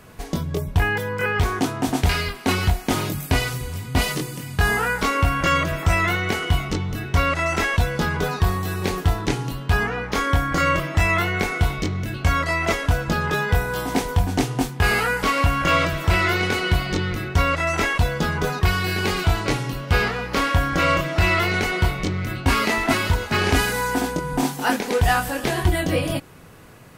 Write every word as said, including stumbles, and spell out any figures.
Argoodhaaf argaa nabee